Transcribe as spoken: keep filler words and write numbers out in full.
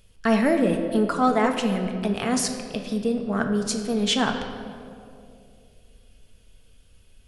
I heard it and called after him and asked if he didn't want me to finish up.